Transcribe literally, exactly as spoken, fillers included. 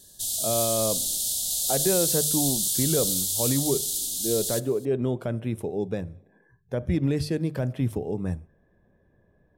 uh, ada satu filem Hollywood, dia tajuk dia No Country for Old Men, tapi Malaysia ni Country for Old Men.